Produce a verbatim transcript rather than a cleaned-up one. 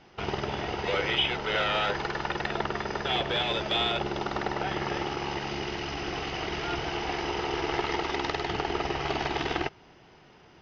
Well, he should be alright. Southbound advised.